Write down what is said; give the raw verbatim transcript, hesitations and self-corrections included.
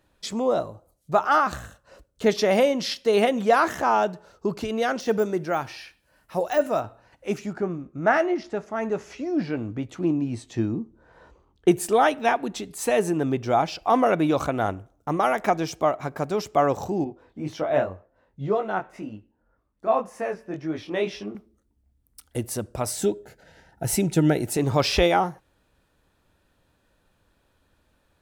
Shmuel, va'ach, keshehen shtehen yachad hu kinyan shebemidrash. However, if you can manage to find a fusion between these two, it's like that which it says in the Midrash, Amar Rabbi Yochanan, Amar HaKadosh Baruch Hu Yisrael, Yonati. God says to the Jewish nation, it's a pasuk, I seem to remember, it's in Hosea,